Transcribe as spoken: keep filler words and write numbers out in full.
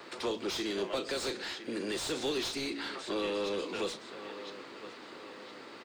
това отношение, но пак казах, не са водещи а, в